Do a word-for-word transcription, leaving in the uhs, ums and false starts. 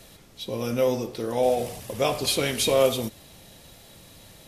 So I know that they're all about the same size.